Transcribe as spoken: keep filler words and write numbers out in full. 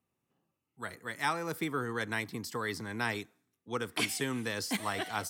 Right, right. Allie Lefevre, who read nineteen stories in a night, would have consumed this like a